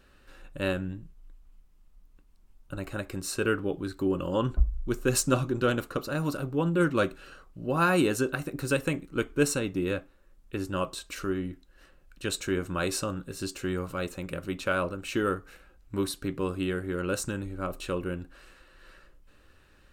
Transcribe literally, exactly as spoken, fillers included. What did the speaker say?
Um, and I kind of considered what was going on with this knocking down of cups. I always, I wondered, like, why is it? I think because I think, look, this idea is not true, just true of my son. This is true of, I think, every child. I'm sure most people here who are listening who have children